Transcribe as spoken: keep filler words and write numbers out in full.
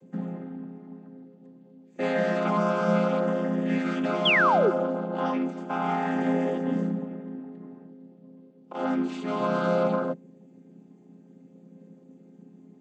I'm sure.